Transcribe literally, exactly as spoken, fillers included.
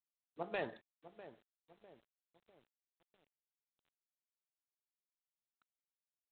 Va bene, va bene, va bene, va bene.